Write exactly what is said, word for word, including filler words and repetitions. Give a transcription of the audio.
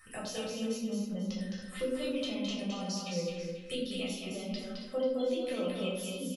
Observing this movement, Fuka returned to the monastery, picking a student who had nothing heroic yet seen.